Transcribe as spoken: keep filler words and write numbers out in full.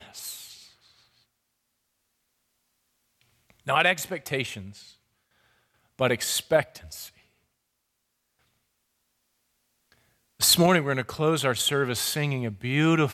Not expectations, but expectancy. This morning we're going to close our service singing a beautiful